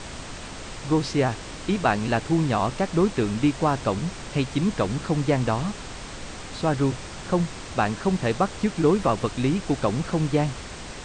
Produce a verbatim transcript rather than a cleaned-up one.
Gosia, ý bạn là thu nhỏ các đối tượng đi qua cổng, hay chính cổng không gian đó? Soaru, không, bạn không thể bắt chước lối vào vật lý của cổng không gian.